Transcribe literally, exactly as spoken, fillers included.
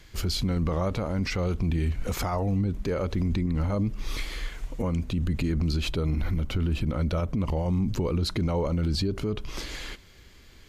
professionellen Berater einschalten, die Erfahrung mit derartigen Dingen haben. Und die begeben sich dann natürlich in einen Datenraum, wo alles genau analysiert wird.